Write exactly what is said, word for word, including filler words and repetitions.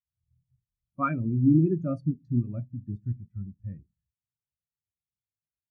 Finally, we made adjustment to elected district attorney pay.